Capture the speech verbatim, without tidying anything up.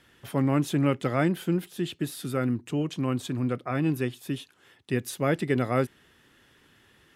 Von neunzehnhundertdreiundfünfzig bis zu seinem Tod neunzehnhunderteinundsechzig der zweite General